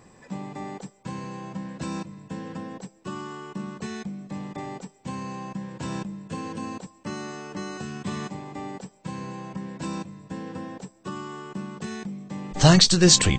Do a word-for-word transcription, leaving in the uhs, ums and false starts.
Thanks to this treatment,